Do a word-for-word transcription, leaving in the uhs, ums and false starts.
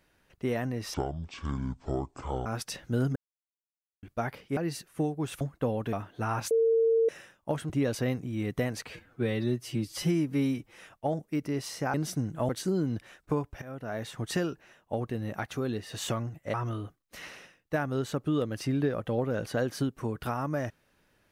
Det er en samtale-podcast med Bak, Hjertis Fokus for Dorte og Lars, og som de altså ind i dansk reality-tv og et særligt over tiden på Paradise Hotel og den aktuelle sæson af med. Dermed så byder Mathilde og Dorte altså altid på drama,